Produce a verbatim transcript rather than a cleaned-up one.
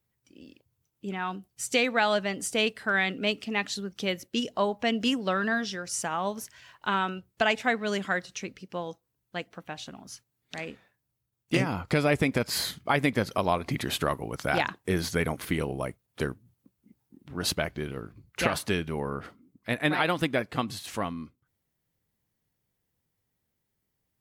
you know, stay relevant, stay current, make connections with kids, be open, be learners yourselves. Um, but I try really hard to treat people like professionals, right? Yeah, because I think that's I think that's a lot of teachers struggle with that. Yeah. Is they don't feel like they're respected or trusted yeah. or and, and right. I don't think that comes from